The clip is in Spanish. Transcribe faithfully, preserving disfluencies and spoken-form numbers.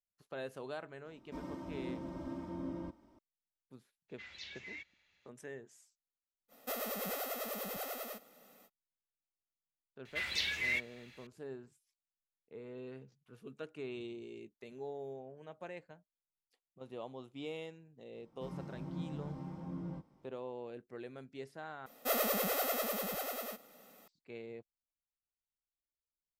pues para desahogarme, ¿no? Y qué mejor que, pues, que, que tú. Entonces, perfecto. Eh, entonces, eh, resulta que tengo una pareja, nos llevamos bien, eh, todo está tranquilo, pero el problema empieza que